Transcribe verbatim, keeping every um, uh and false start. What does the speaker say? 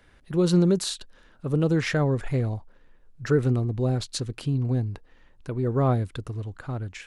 It was in the midst of another shower of hail, driven on the blasts of a keen wind, that we arrived at the little cottage.